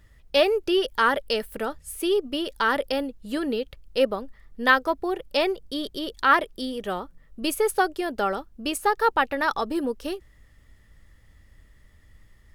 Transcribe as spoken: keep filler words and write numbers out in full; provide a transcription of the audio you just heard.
N D R F ର C B R N unit ଏବଂ Nagpur N E ଇ ଆର୍ ଇ ର ବିଶେଷଜ୍ଞ ଦଳ ବିଶାଖାପାଟଣା ଅଭିମୁଖେ